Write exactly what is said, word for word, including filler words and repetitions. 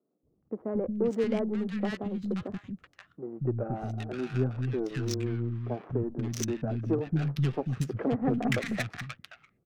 que ça allait au-delà de l'histoire d'Harry Potter. N'hésitez pas à nous dire ce que vous pensez de ce débat.